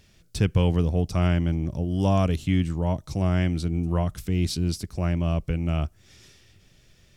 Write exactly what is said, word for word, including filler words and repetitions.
tip over the whole time, and a lot of huge rock climbs and rock faces to climb up. And uh,